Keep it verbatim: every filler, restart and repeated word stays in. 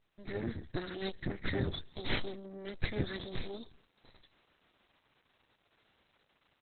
de par la culture ici naturalisée.